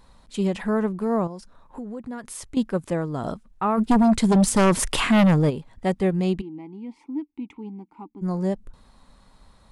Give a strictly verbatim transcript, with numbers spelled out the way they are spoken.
She had heard of girls who would not speak of their love, arguing to themselves cannily that there may be many a slip between the cup and the lip.